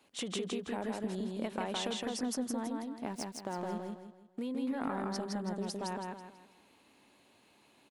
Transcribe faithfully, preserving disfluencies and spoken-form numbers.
Should you be proud of me if I showed presence of mind? Asked Belle, leaning her arms on her mother's lap.